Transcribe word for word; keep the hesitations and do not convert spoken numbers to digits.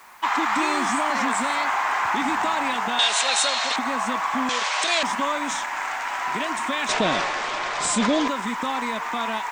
De João José e vitória da seleção portuguesa por três a dois. Grande festa. Segunda vitória para